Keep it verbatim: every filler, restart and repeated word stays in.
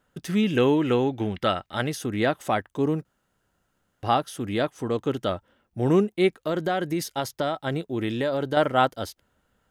पृथ्वी ल्हव ल्हव घुंवता आनी सुर्याक फाट करून भाग सुर्याक फुडो करता, म्हुणून एक अर्दार दीस आसता आनी उरिल्ले अर्दार रात आस